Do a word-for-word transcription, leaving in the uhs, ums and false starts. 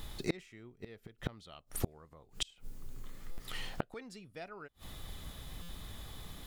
issue if it comes up for a vote. A Quincy veteran